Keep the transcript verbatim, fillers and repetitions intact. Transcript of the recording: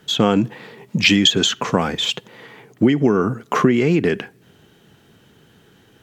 Son, Jesus Christ. We were created